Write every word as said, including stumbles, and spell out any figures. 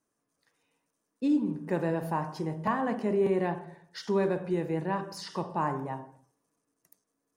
In che veva fatg ina tala carriera stueva pia haver raps sco paglia.